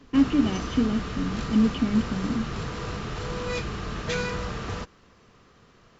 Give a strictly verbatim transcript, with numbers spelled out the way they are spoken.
After that she left him and returned home.